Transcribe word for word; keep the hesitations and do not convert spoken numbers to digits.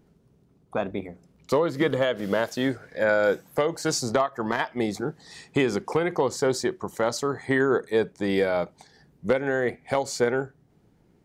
Glad to be here. It's always good to have you, Matthew. Uh, folks, this is Doctor Matt Meisner. He is a clinical associate professor here at the uh, Veterinary Health Center